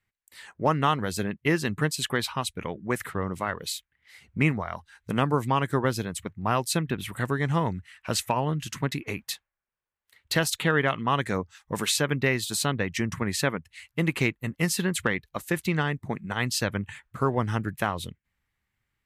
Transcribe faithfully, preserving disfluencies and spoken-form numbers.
One non-resident is in Princess Grace Hospital with coronavirus. Meanwhile, the number of Monaco residents with mild symptoms recovering at home has fallen to twenty-eight. Tests carried out in Monaco over seven days to Sunday, June twenty-seventh, indicate an incidence rate of fifty-nine point nine seven per one hundred thousand.